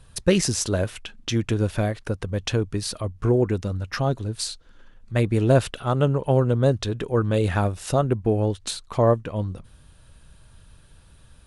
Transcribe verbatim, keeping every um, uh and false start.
Spaces left, due to the fact that the metopes are broader than the triglyphs, may be left unornamented or may have thunderbolts carved on them.